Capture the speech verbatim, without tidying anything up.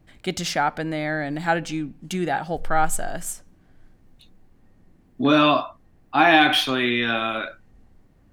get to shop in there, and how did you do that whole process? Well, I actually, uh,